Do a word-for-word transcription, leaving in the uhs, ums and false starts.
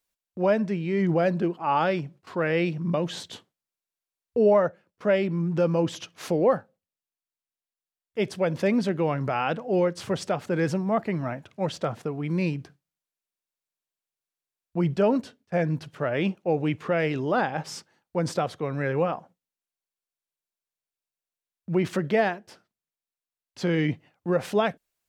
When do you, when do I pray most? Or pray the most for? It's when things are going bad, or it's for stuff that isn't working right, or stuff that we need. We don't tend to pray, or we pray less when stuff's going really well. We forget to reflect